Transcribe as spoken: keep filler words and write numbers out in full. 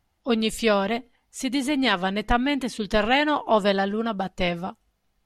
Ogni fiore si disegnava nettamente sul terreno ove la luna batteva.